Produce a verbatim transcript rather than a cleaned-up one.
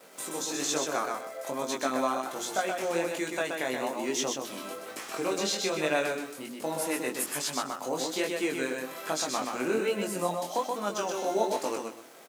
お過ごしでしょうか。この時間は都市対抗野球大会の優勝旗黒字式を狙う日本製鉄鹿島公式野球部鹿島ブルーウィングズのホットな情報をお届け。